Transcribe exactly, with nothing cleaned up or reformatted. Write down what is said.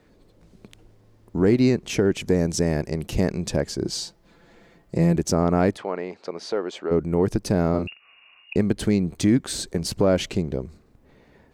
Radiant Church Van Zandt in Canton, Texas. And it's on I twenty. It's on the service road north of town, in between Dukes and Splash Kingdom.